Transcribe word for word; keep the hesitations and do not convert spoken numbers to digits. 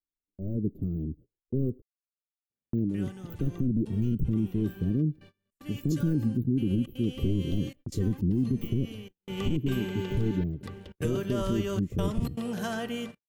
all the time. Or stuff going to be on twenty-four seven. But sometimes you just need to reach for a cold light because it's made to quit. I don't think it's just cold logic.